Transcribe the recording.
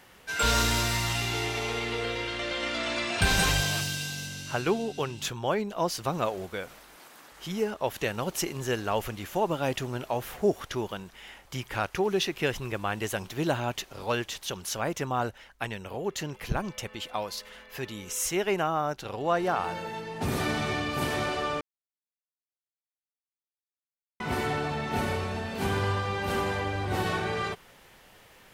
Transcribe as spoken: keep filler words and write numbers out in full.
Hallo und moin aus Wangerooge. Hier auf der Nordseeinsel laufen die Vorbereitungen auf Hochtouren. Die katholische Kirchengemeinde Sankt Willehad rollt zum zweiten Mal einen roten Klangteppich aus für die Serenade Royale.